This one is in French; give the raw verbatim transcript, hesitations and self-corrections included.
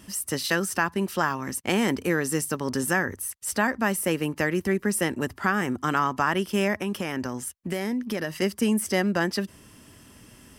to show-stopping flowers and irresistible desserts. Start by saving thirty-three percent with Prime on all body care and candles. Then get a fifteen-stem bunch of